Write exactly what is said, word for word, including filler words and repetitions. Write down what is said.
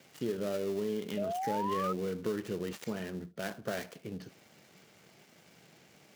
though we in Australia were brutally slammed back, back into